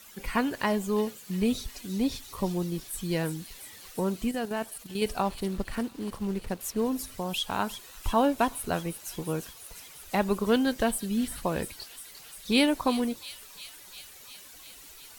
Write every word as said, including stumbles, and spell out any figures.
Man kann also nicht nicht kommunizieren. Und dieser Satz geht auf den bekannten Kommunikationsforscher Paul Watzlawick zurück. Er begründet das wie folgt. Jede Kommunikation